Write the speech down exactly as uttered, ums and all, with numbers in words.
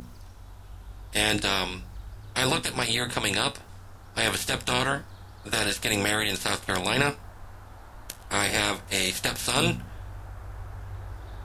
And um, I looked at my year coming up. I have a stepdaughter that is getting married in South Carolina. I have a stepson